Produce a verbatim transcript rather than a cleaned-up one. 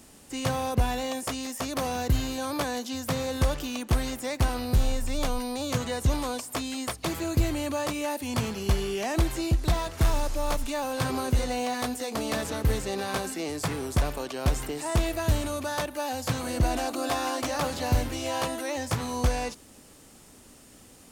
See your balance, see body on my G's, they low-key pretty, take on me, easy on me, you get too much tease. If you give me body, I feel in the empty. Black top of girl, I'm a villain, take me as a prisoner since you stand for justice. And if I ain't no bad pass, you be better go like girl, try and be ungraceful.